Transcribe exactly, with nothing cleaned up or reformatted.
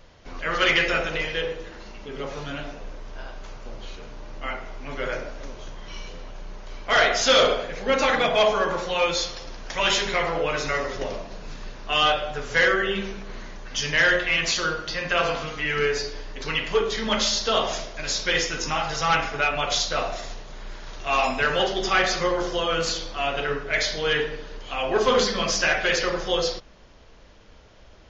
Everybody get that that needed it? Leave it up for a minute. All right, we'll go ahead. All right, so if we're going to talk about buffer overflows, probably should cover what is an overflow. Uh, the very generic answer, ten thousand foot view, is it's when you put too much stuff in a space that's not designed for that much stuff. Um, there are multiple types of overflows uh, that are exploited. Uh, we're focusing on stack-based overflows.